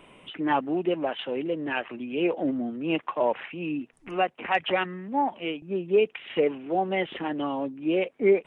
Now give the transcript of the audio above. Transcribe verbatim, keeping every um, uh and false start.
نبود وسایل نقلیه عمومی کافی و تجمع یک سوم صنایع